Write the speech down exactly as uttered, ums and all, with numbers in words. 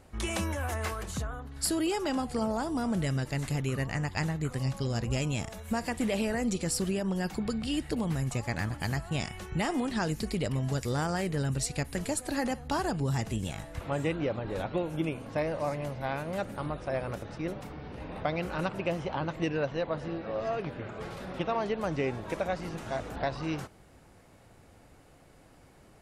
Surya memang telah lama mendambakan kehadiran anak-anak di tengah keluarganya. Maka tidak heran jika Surya mengaku begitu memanjakan anak-anaknya. Namun hal itu tidak membuat lalai dalam bersikap tegas terhadap para buah hatinya. Manjain dia, manjain. Aku gini, saya orang yang sangat amat sayang anak kecil. Pengen anak dikasih anak jadi rasanya pasti oh gitu. Kita manjain, manjain. Kita kasih kasih